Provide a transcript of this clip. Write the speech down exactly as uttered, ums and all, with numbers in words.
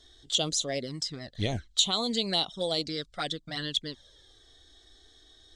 jumps right into it. Yeah. Challenging that whole idea of project management.